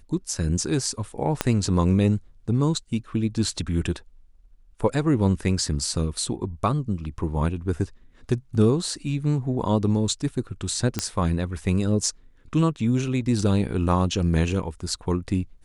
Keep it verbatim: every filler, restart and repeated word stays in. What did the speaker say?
good sense is, of all things among men, the most equally distributed. For everyone thinks himself so abundantly provided with it, that those even who are the most difficult to satisfy in everything else do not usually desire a larger measure of this quality